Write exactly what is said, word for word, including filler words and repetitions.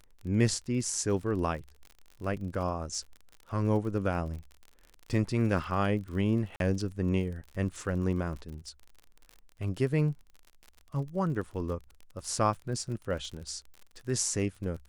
Misty silver light, like gauze, hung over the valley, tinting the high green heads of the near and friendly mountains, and giving a wonderful look of softness and freshness to this safe nook